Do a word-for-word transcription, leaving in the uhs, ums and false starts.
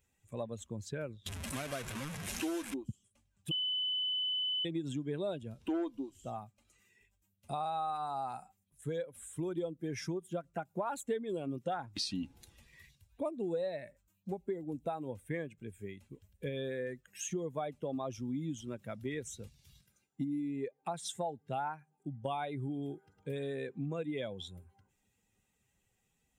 Falar Vasconcelos? Vai, vai também? Todos. Avenidas de Uberlândia? Todos. Tá. A Floriano Peixoto já está quase terminando, não tá? Sim. Quando é, vou perguntar, não ofende, prefeito, é, que o senhor vai tomar juízo na cabeça e asfaltar o bairro é, Marielza?